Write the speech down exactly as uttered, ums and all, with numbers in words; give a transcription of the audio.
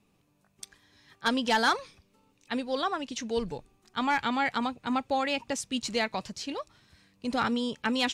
আমি গেলাম, আমি বললাম আমি কিছু বলবো, আমার আমার আমার আমার পরে একটা স্পিচ দেওয়ার কথা ছিল, কিন্তু আমি আমি